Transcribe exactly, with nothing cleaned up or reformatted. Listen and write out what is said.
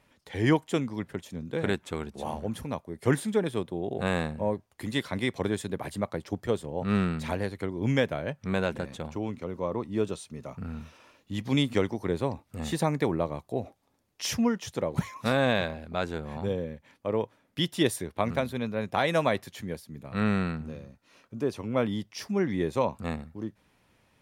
대역전극을 펼치는데 그랬죠, 그랬죠. 와, 엄청났고요. 결승전에서도 네. 어, 굉장히 간격이 벌어졌었는데 마지막까지 좁혀서 음. 잘해서 결국 은메달, 은메달 땄죠. 네, 좋은 결과로 이어졌습니다. 음. 이분이 결국 그래서 네. 시상대 올라갔고 춤을 추더라고요. 네, 맞아요. 네, 바로 비티에스 방탄소년단의 음. 다이너마이트 춤이었습니다. 음. 네, 근데 정말 이 춤을 위해서 네. 우리